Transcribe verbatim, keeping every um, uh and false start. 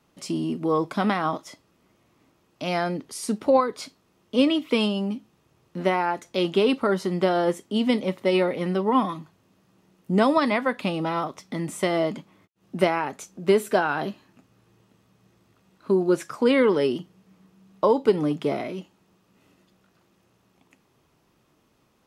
will come out and support anything that a gay person does, even if they are in the wrong. No one ever came out and said that this guy, who was clearly openly gay,